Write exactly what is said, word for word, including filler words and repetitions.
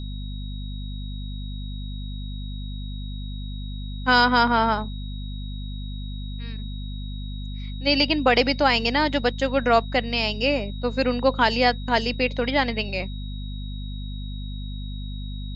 हाँ हाँ हाँ हाँ। हम्म। नहीं लेकिन बड़े भी तो आएंगे ना, जो बच्चों को ड्रॉप करने आएंगे, तो फिर उनको खाली हाथ खाली पेट थोड़ी जाने देंगे।